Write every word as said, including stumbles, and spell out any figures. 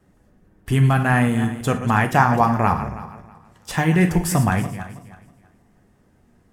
พิมพ์มาในจดหมายจางวังหล่าใช้ได้ทุกสมัย